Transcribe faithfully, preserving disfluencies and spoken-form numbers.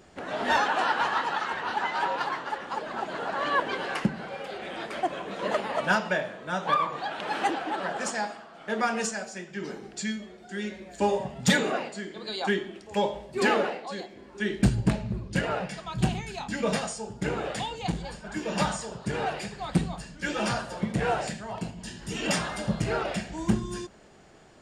Not bad, not bad. Okay. All right, this half, everybody in this half say do it. Two, three, four, do it. Two, three, four, do it. Two, three, four, do it. Come on, I can't hear y'all. Do the hustle. Do it. Oh, yeah, yeah. Do the hustle. Do it. Keep going, keep going. Do the hustle. You got it strong. Do the hustle. Do it.